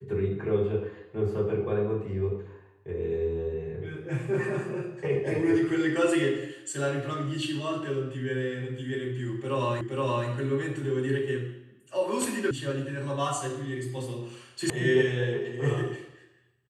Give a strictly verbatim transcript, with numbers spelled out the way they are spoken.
dietro l'incrocio, non so per quale motivo. Eh, È una di quelle cose che se la riprovi dieci volte non ti viene, non ti viene più, però, però in quel momento devo dire che oh, avevo sentito che diceva di tenerla bassa e tu gli hai risposto sì, sì. E, e,